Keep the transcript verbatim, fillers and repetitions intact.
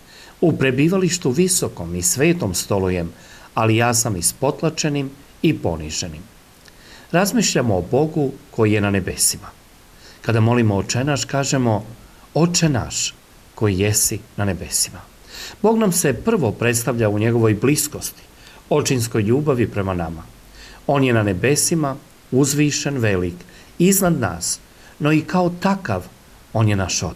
U prebivalištu visokom i svetom stolujem, ali ja sam ispotlačenim i poniženim. Razmišljamo o Bogu koji je na nebesima. Kada molimo Oče naš, kažemo Oče naš koji jesi na nebesima. Bog nam se prvo predstavlja u njegovoj bliskosti, očinskoj ljubavi prema nama. On je na nebesima, uzvišen, velik, iznad nas, no i kao takav on je naš Otac.